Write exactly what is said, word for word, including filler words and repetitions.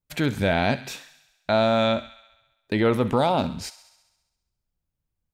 After that, uh, they go to the bronze.